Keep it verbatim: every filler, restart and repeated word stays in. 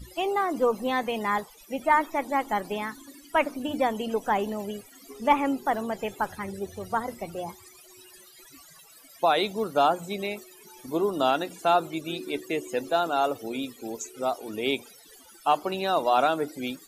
इन्हां जोगियां दे नाल विचार चर्चा करदिआं भटकदी जांदी लुकाई नूं भी वहम भरम अते पखंड विचों बाहर कढिआ। भाई गुरदास जी ने गुरु नानक साहब जी की इत्थे सिद्धां नाल होई गोष्ठ का उल्लेख अपनियां वारां विच भी